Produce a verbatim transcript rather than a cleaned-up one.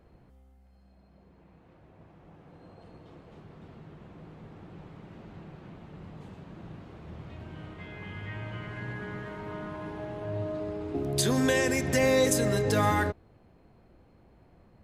Too many days in the dark.